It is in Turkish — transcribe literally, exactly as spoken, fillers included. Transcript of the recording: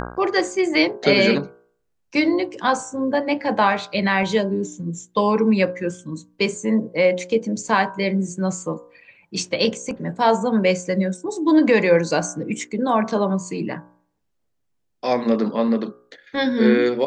Burada sizin Tabii e, canım. günlük aslında ne kadar enerji alıyorsunuz, doğru mu yapıyorsunuz, besin e, tüketim saatleriniz nasıl, işte eksik mi, fazla mı besleniyorsunuz? Bunu görüyoruz aslında üç günün ortalamasıyla. Anladım, anladım. Hı Ee, hı.